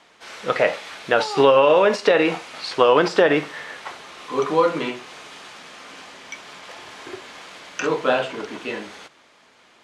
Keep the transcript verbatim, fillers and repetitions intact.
Okay, now slow and steady, slow and steady. Go toward me. Go faster if you can.